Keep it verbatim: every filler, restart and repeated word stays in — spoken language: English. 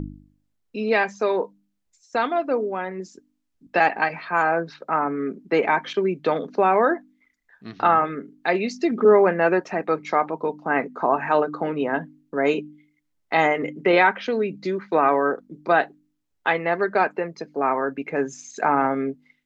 Yeah, so some of the ones that I have, um, they actually don't flower. Mm-hmm. Um, I used to grow another type of tropical plant called heliconia, right? And they actually do flower, but I never got them to flower because um,